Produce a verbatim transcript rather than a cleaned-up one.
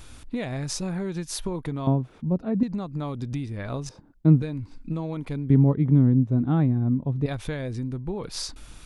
Yes, I heard it spoken of, but I did not know the details. And then, no one can be more ignorant than I am of the affairs in the Bourse.